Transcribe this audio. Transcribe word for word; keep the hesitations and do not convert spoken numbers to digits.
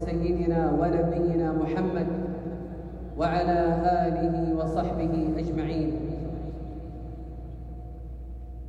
سيدنا ونبينا محمد وعلى آله وصحبه أجمعين.